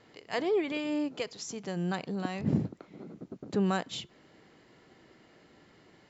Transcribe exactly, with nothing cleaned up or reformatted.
I didn't really get to see the night life too much